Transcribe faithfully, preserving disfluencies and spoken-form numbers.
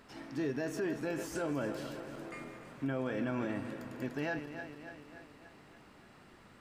Dude, that's so, that's so much. No way, no way. If they had...